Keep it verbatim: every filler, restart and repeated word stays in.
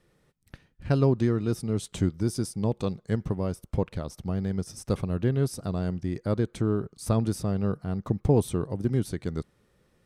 Hello, dear listeners, to This Is Not an Improvised Podcast. My name is Stefan Ardenius, and I am the editor, sound designer, and composer of the music in this.